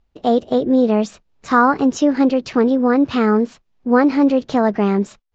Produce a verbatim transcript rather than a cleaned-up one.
eighty-eight meters, tall and two hundred twenty-one pounds, one hundred kilograms.